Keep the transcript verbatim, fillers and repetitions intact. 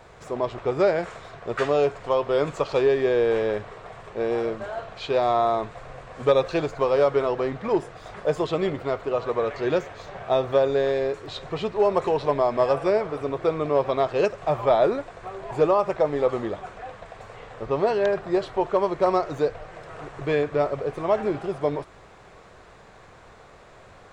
או משהו כזה, זאת אומרת כבר באמצע חיי שהבלטרילס כבר היה בין ארבעים פלוס, עשר שנים לפני הפטירה של הבלטרילס, אבל פשוט הוא המקור של המאמר הזה, וזה נותן לנו הבנה אחרת, אבל זה לא העתקה מילה במילה. זאת אומרת, יש פה כמה וכמה, זה, אצל המאגנום איטריס,